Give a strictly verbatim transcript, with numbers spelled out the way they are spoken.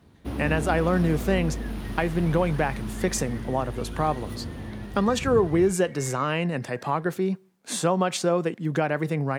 And as I learn new things, I've been going back and fixing a lot of those problems. Unless you're a whiz at design and typography, so much so that you got everything right